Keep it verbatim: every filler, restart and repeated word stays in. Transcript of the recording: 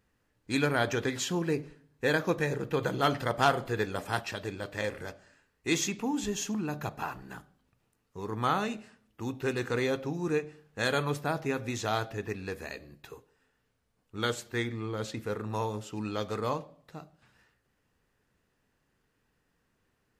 Il raggio del sole era coperto dall'altra parte della faccia della terra e si pose sulla capanna. Ormai tutte le creature erano state avvisate dell'evento. La stella si fermò sulla grotta